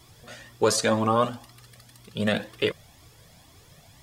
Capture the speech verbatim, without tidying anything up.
what's going on. You know, it